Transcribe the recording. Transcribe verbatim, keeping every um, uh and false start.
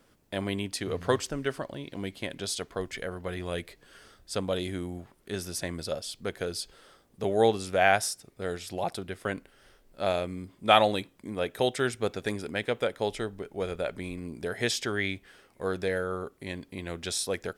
and we need to mm-hmm. approach them differently, and we can't just approach everybody like somebody who is the same as us, because the world is vast. There's lots of different, um, not only like cultures, but the things that make up that culture, but whether that being their history or their, in, you know, just like their